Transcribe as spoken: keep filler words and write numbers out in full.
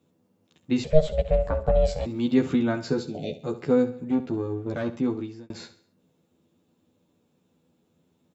Disputes between companies and media freelancers may occur due to a variety of reasons.